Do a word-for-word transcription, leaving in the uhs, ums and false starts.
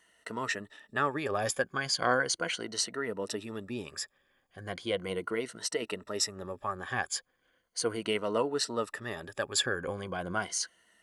Commotion now realized that mice are especially disagreeable to human beings, and that he had made a grave mistake in placing them upon the hats, so he gave a low whistle of command that was heard only by the mice.